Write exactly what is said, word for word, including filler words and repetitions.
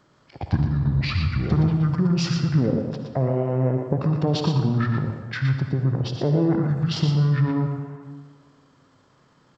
Tady někdo musí udělat. A pak je otázka kdo, že jo? Čím je to povinnost. Ale líbí se mi, že